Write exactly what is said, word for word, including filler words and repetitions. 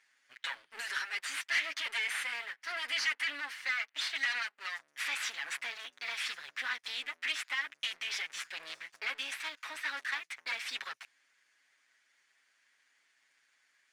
Ne dramatise pas le K D S L. T'en as déjà tellement fait. Je suis là maintenant. Facile à installer, la fibre est plus rapide, plus stable et déjà disponible. La D S L prend sa retraite, la fibre...